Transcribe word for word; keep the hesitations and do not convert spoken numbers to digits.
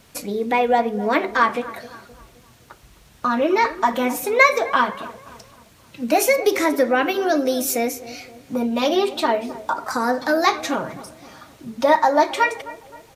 by rubbing one object on another against another object. This is because the rubbing releases the negative charges called electrons. The electrons